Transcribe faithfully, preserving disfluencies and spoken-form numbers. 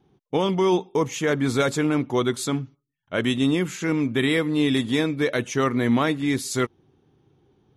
Он был общеобязательным кодексом, объединившим древние легенды о черной магии с